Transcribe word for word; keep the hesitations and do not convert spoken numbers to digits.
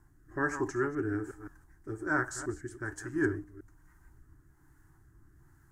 partial derivative of x with respect to u.